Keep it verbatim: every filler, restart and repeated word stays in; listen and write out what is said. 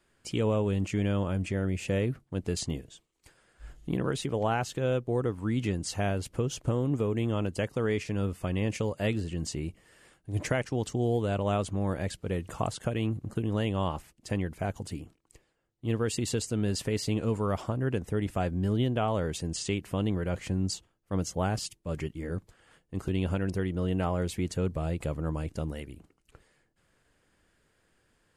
T O L in Juneau, I'm Jeremy Shea with this news. The University of Alaska Board of Regents has postponed voting on a declaration of financial exigency, a contractual tool that allows more expedited cost-cutting, including laying off tenured faculty. The university system is facing over one hundred thirty-five million dollars in state funding reductions from its last budget year, including one hundred thirty million dollars vetoed by Governor Mike Dunleavy.